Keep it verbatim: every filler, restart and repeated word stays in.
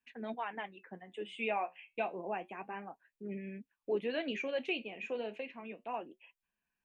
成的话，那你可能就需要要额外加班了。嗯，我觉得你说的这一点说的非常有道理。